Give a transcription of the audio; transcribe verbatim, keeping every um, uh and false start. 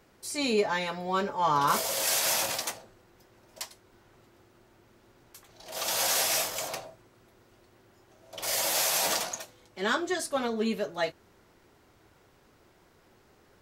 See, I am one off. And I'm just going to leave it like